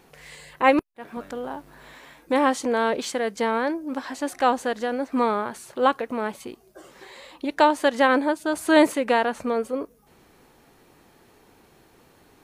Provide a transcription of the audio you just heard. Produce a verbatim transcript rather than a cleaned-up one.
रहमतुल्लाह मे हाज नाव इशरत जान बह हस कौसर जानस मास लकट मासी यह कौसर जान हस सनसी गरस मज